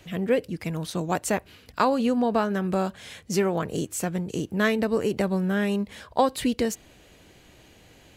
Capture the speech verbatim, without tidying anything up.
hundred. You can also WhatsApp our U mobile number zero one eight seven eight nine eight eight nine nine or tweet us